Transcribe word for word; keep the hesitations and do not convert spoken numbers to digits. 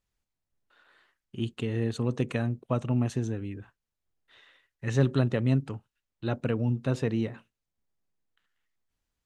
y que solo te quedan cuatro meses de vida. Ese es el planteamiento. La pregunta sería,